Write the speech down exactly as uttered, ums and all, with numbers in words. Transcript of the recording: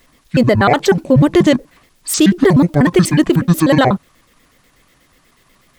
இந்த நாற்றம் குமட்டுது. சீக்கிரமா பணத்தை செலுத்திவிட்டு செல்லலாம்.